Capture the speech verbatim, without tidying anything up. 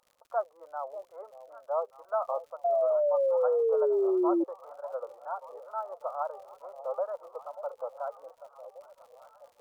ಅದಕ್ಕಾಗಿ ನಾವು ಏಮ್ಸ್ನಿಂದ ಜಿಲ್ಲಾ ಆಸ್ಪತ್ರೆಗಳು ಮತ್ತು ಹಳ್ಳಿಗಳ ಸ್ವಾಸ್ಥ್ಯ ಕೇಂದ್ರಗಳಲ್ಲಿನ ನಿರ್ಣಾಯಕ ಆರೈಕೆಗೆ ತಡೆರಹಿತ ಸಂಪರ್ಕಕ್ಕಾಗಿ